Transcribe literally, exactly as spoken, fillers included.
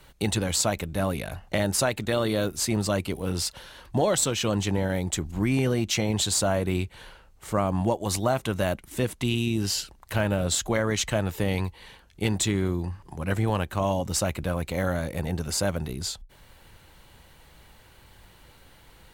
into their psychedelia. And psychedelia seems like it was more social engineering to really change society from what was left of that fifties kind of squarish kind of thing into whatever you want to call the psychedelic era and into the seventies.